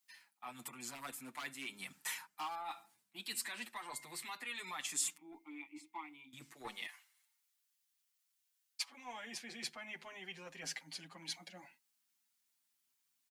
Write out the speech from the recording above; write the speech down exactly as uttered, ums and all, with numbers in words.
натурализовать нападение. А, Никита, скажите, пожалуйста, вы смотрели матч Испания-Япония? Ну, Испания-Япония видел отрезками, целиком не смотрел.